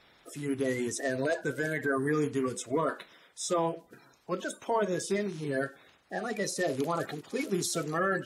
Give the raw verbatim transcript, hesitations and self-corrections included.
few days and let the vinegar really do its work. So we'll just pour this in here, and like I said, you want to completely submerge